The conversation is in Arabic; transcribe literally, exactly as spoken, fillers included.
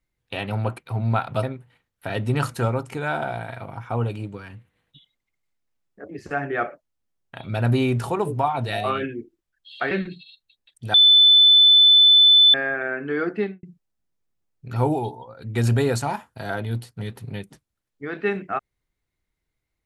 يعني هم هم بفهم. فاديني اختيارات كده واحاول اجيبه يعني. يا ابني سهل يا ابني. ما انا بيدخلوا في بعض يعني. اقول اينشتاين، لا. آه، نيوتن. هو الجاذبية صح؟ آه نيوتن نيوتن نيوتن. نيوتن.